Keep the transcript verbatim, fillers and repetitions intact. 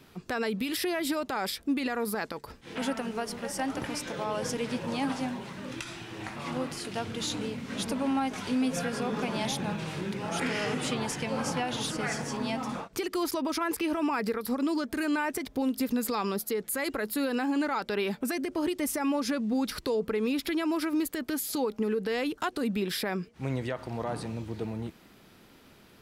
Та найбільший ажіотаж біля розеток. Уже там двадцять відсотків залишилось, зарядити негде. Вот сюда пришли. Чтобы иметь зв'язок, конечно, потому что вообще ни с кем не свяжешься, сети нет. Тільки у Слобожанській громаді розгорнули тринадцять пунктів незламності. Цей працює на генераторі. Зайти погрітися може будь-хто. Приміщення може вмістити сотню людей, а то й більше. Ми ні в якому разі не будемо ні